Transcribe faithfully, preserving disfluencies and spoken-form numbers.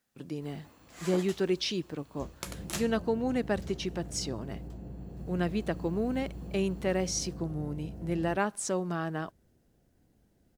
ordine, di aiuto reciproco, di una comune partecipazione, una vita comune e interessi comuni nella razza umana